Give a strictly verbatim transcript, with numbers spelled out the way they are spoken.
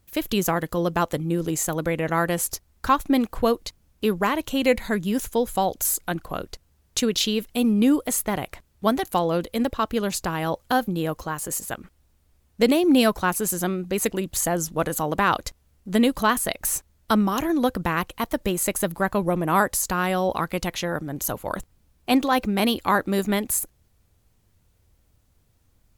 fifties article about the newly celebrated artist, Kaufman, quote, eradicated her youthful faults, unquote, to achieve a new aesthetic, one that followed in the popular style of neoclassicism. The name neoclassicism basically says what it's all about. The new classics, a modern look back at the basics of Greco-Roman art, style, architecture, and so forth. And like many art movements,